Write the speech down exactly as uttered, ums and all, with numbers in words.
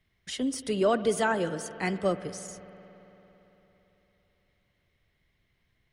to your desires and purpose.